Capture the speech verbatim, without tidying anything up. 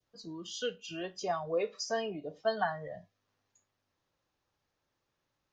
族是指讲维普森语的芬兰人。